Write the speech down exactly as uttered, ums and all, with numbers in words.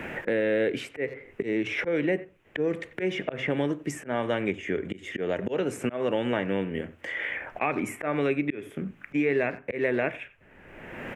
Ee, işte e, şöyle dört beş aşamalık bir sınavdan geçiyor, geçiriyorlar. Bu arada sınavlar online olmuyor. Abi İstanbul'a gidiyorsun. D L R, L L R,